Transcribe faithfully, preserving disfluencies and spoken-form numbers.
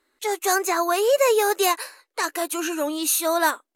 这装甲唯一的优点大概就是容易修了。